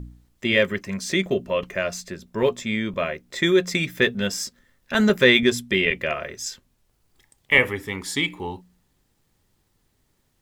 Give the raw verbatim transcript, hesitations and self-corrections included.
The Everything Sequel podcast is brought to you by Tuity Fitness and the Vegas Beer Guys. Everything Sequel.